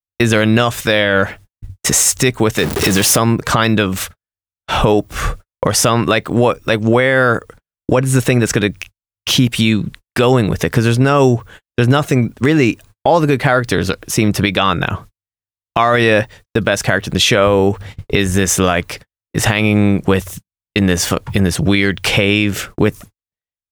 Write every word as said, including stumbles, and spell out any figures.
is there enough there to stick with it? Is there some kind of hope or some like what like where what is the thing that's going to keep you going with it? Because there's no there's nothing really. All the good characters are, seem to be gone now. Arya, the best character in the show, is this like is hanging with in this in this weird cave with